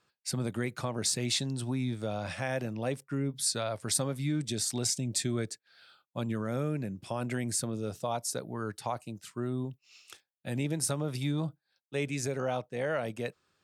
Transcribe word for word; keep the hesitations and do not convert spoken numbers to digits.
some of the great conversations we've uh, had in life groups. Uh, for some of you, just listening to it on your own and pondering some of the thoughts that we're talking through. And even some of you ladies that are out there, I get